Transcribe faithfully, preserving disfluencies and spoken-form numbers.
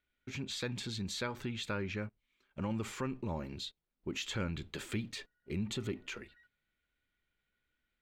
centres in Southeast Asia and on the front lines, which turned defeat into victory.